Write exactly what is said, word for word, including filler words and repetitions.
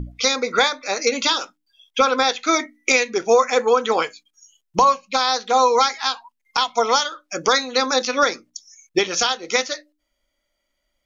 can be grabbed at any time. So the match could end before everyone joins. Both guys go right out, out for the ladder and bring them into the ring. They decide against it.